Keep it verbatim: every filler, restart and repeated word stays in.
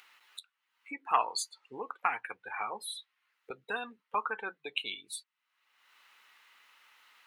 He paused, looked back at the house, but then pocketed the keys.